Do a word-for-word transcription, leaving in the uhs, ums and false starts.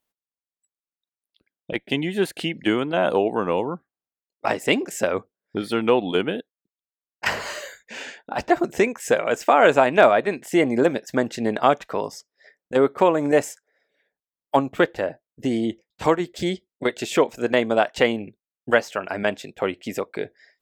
Like, can you just keep doing that over and over? I think so. Is there no limit? I don't think so. As far as I know, I didn't see any limits mentioned in articles. They were calling this, on Twitter, the Toriki, which is short for the name of that chain restaurant I mentioned, Torikizoku.